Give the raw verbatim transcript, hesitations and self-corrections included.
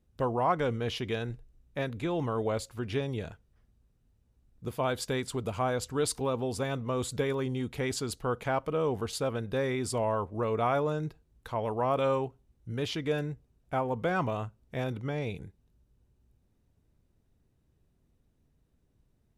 Baraga, Michigan, and Gilmer, West Virginia. The five states with the highest risk levels and most daily new cases per capita over seven days are Rhode Island, Colorado, Michigan, Alabama, and Maine.